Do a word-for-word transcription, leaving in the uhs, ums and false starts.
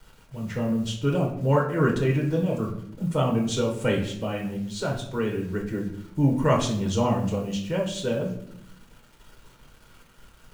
One Charman stood up, more irritated than ever, and found himself faced by an exasperated Richard, who, crossing his arms on his chest, said,